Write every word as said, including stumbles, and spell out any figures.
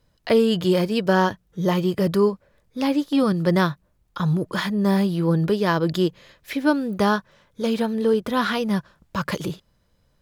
ꯑꯩꯒꯤ ꯑꯔꯤꯕ ꯂꯥꯏꯔꯤꯛ ꯑꯗꯨ ꯂꯥꯏꯔꯤꯛ ꯌꯣꯟꯕꯅ ꯑꯃꯨꯛ ꯍꯟꯅ ꯌꯣꯟꯕ ꯌꯥꯕꯒꯤ ꯐꯤꯚꯝꯗ ꯂꯩꯔꯝꯂꯣꯏꯗ꯭ꯔꯥ ꯍꯥꯏꯅ ꯄꯥꯈꯠꯂꯤ꯫